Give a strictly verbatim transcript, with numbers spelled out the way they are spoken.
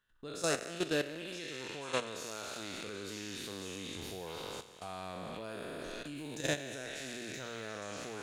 Looks like Evil Dead, we didn't get a report on this last week, but it was news from the week before. Um, but Evil Dead is actually coming out on